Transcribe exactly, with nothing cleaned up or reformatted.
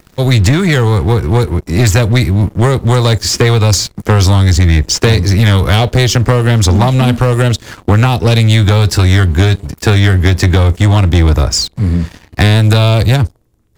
what we do here, what, what, what is that we we're we're like stay with us for as long as you need. Stay, you know, outpatient programs, alumni mm-hmm. programs. We're not letting you go till you're good till you're good to go if you want to be with us. Mm-hmm. And uh, yeah.